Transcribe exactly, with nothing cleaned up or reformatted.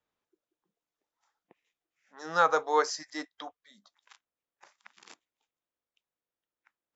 не надо было сидеть тупить